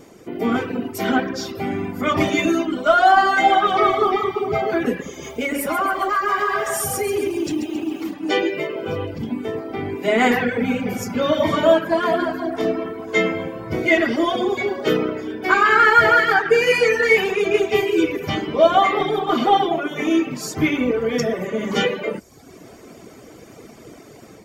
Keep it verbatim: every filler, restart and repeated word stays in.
One touch from you, Lord, is all I see. There is no other in whom I believe. Oh, Holy Spirit.